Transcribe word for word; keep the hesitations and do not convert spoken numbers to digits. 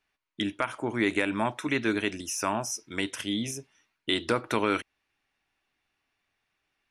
Il parcourut également tous les degrés de licence, maîtrise et doctorerie.